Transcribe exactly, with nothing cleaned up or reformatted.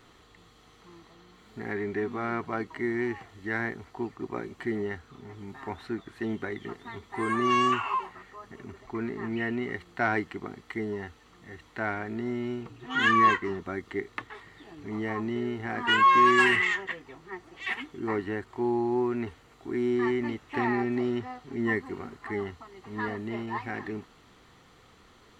Nè đến đây ba ba cái dài cô cứ bạn kia nhỉ bỏ sự sinh bảy đấy cô ni cô ni nhà ni está cái bạn kia nhỉ está ni nhà cái bạn kia nhà ni hai đến kia rồi giờ cô ni quy ni tên ni nhà cái bạn kia nhà ni hai đến